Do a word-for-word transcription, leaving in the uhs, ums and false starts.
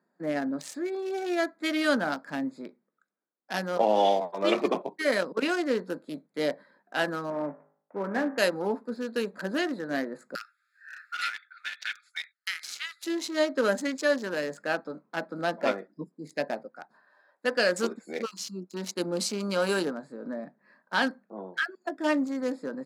ね、あの、水泳やってるような感じ。あの、ああ、な水泳っるほど。て泳いでる時って、あの、こう何回も往復する時数えるじゃないですか。集中しないと忘れちゃうじゃないですか、あとあと何回はい。往復したかとか。だからずっとすごいそうですね。集中して無心に泳いでますよね。あんあんうん。な感じですよね。